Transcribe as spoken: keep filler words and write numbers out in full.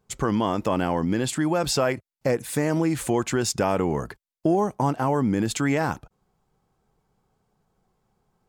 per month on our ministry website at family fortress dot org or on our ministry app.